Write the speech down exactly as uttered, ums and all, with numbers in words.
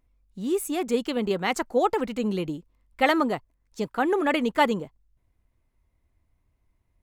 ஈஸியா ஜெயிக்க வேண்டிய மேட்ச கோட்டை விட்டுட்டீங்களேடி. கெளம்புங்க, என் கண்ணு முன்னாடி நிக்காதீங்க.